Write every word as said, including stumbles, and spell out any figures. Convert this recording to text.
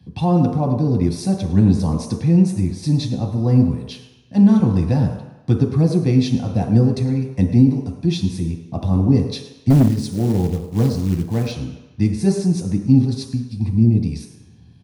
Upon the probability of such a renaissance depends the extension of the language, and not only that, but the preservation of that military and naval efficiency upon which, in this world of resolute aggression, the existence of the English-speaking communities